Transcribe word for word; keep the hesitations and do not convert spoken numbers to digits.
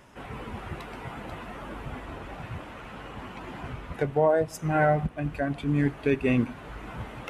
The boy smiled and continued digging.